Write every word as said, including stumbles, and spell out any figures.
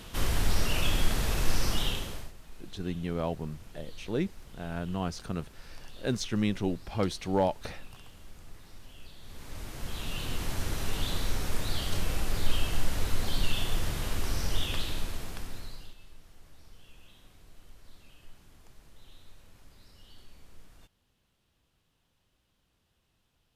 to the new album, actually. Uh, nice kind of instrumental post-rock.